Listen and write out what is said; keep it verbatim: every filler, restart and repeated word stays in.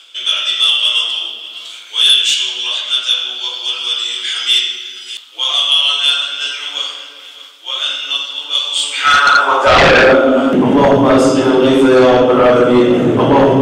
من بعد ما قنطوا وينشر رحمته وهو الولي الحميد، وأمرنا أن ندعوه وأن نطلبه سبحانه وتعالى. اللهم أسقنا الغيث يا رب العالمين. اللهم